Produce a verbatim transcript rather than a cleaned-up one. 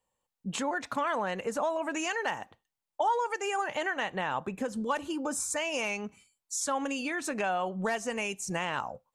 George Carlin is all over the internet, all over the internet now, because what he was saying so many years ago resonates now.